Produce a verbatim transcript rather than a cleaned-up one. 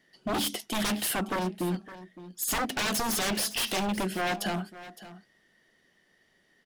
nicht direkt verbunden, sind also selbstständige Wörter.